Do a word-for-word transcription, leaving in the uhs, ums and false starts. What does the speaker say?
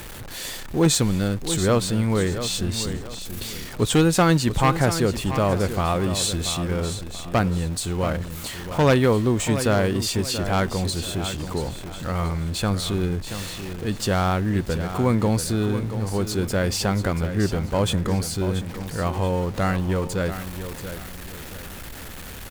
为什么呢？主要是因为实习。我除了在上一集 podcast 有提到在法拉利实习了半年之外，后来也有陆续在一些其他的公司实习过，嗯，像是一家日本的顾问公司，或者在香港的日本保险公司，然后当然也有在